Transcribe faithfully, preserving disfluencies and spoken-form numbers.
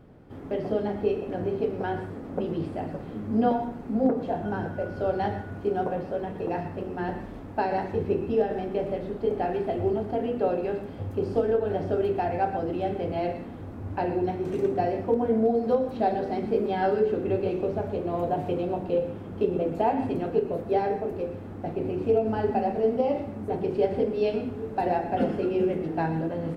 Personas que nos dejen más divisas, no muchas más personas, sino personas que gasten más para efectivamente hacer sustentables algunos territorios que solo con la sobrecarga podrían tener algunas dificultades, como el mundo ya nos ha enseñado, y yo creo que hay cosas que no las tenemos que, que inventar, sino que copiar, porque las que se hicieron mal para aprender, las que se hacen bien para, para seguir replicándolas.